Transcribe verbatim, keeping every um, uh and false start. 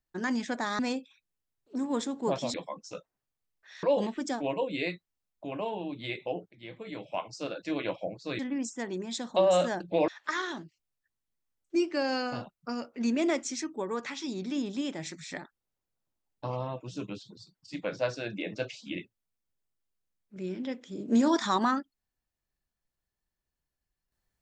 那你说答案，因为如果说果皮是，多少有黄色。我们会叫果肉也果肉也哦也会有黄色的，就有红色。是绿色，里面是红呃，色果啊。那个啊呃，里面的其实果肉它是一粒一粒的，是不是？啊，不是不是不是，基本上是连着皮的。连着皮，猕猴桃吗？